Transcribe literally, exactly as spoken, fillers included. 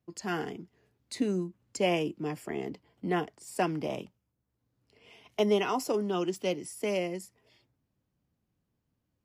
time. Today, my friend, not someday. And then also notice that it says